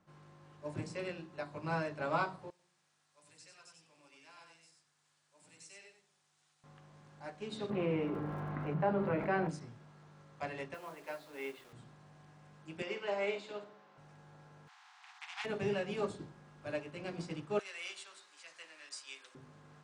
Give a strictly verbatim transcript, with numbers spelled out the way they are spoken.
ofrecer el, la jornada de trabajo, ofrecer las incomodidades, ofrecer aquello que está a nuestro alcance para el eterno descanso de ellos. Y pedirle a ellos, primero pedirle a Dios para que tenga misericordia de ellos y ya estén en el cielo.